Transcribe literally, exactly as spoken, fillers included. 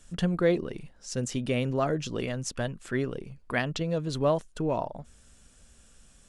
him greatly, since he gained largely and spent freely, granting of his wealth to all.